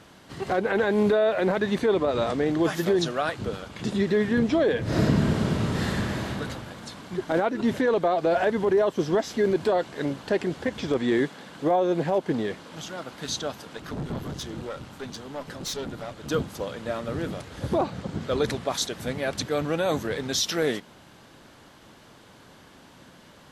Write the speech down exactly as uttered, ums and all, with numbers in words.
And and and, uh, and how did you feel about that? I mean, was, I did felt you right, Burke. Did you did you enjoy it? A little bit. And how did you feel about that? Everybody else was rescuing the duck and taking pictures of you rather than helping you. I was rather pissed off that they couldn't go over to uh, things. They were more concerned about the duck floating down the river. Well, the little bastard thing, he had to go and run over it in the stream.